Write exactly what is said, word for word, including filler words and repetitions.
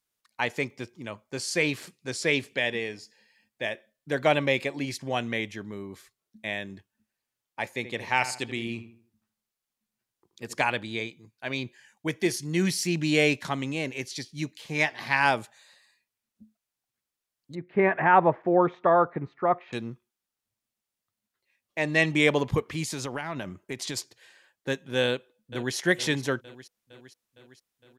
I think that, you know, the safe, the safe bet is that they're going to make at least one major move. And I think, I think it, it has, has to be, be it's got to be Ayton. I mean, with this new C B A coming in, it's just, you can't have, you can't have a four-star construction and then be able to put pieces around him. It's just that the, the, the restrictions are, the, the, the,